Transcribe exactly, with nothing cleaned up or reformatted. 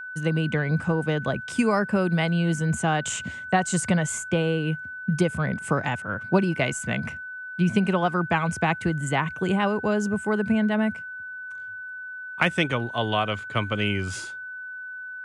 they made during COVID, like Q R code menus and such, that's just going to stay different forever. What do you guys think? Do you think it'll ever bounce back to exactly how it was before the pandemic? I think a, a lot of companies